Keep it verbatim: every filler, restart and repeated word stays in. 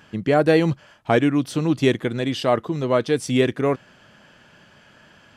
Օլիմպիադայում հարյուր ութսունութ երկրների շարքում նվաճեց երկրորդ